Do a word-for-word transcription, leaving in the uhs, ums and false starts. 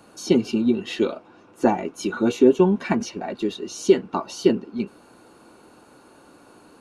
线性映射在几何学中看起来就是线到线的映。